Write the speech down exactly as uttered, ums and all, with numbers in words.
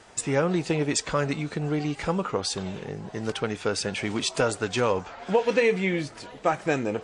It's the only thing of its kind that you can really come across in, in, in the twenty-first century which does the job. What would they have used back then, then?